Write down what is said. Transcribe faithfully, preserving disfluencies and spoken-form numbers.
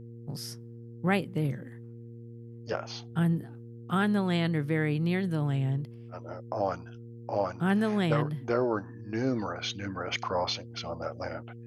right there. Yes. On on the land or very near the land. On on on, on the land. There, there were numerous numerous crossings on that land.